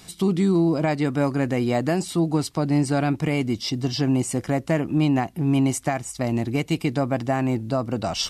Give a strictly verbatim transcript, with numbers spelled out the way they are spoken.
U studiju Radio Beograda jedan su gospodin Zoran Predić, državni sekretar Ministarstva energetike. Dobar dan i dobrodošli.